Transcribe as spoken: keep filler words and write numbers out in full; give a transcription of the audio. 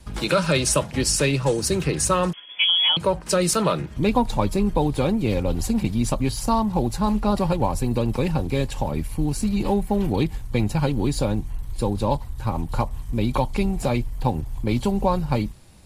而家係十月四號星期三。國際新聞：美國財政部長耶倫星期二十月三號參加咗喺華盛頓舉行嘅財富 C E O 峰會，並且喺會上做咗談及美國經濟同美中關係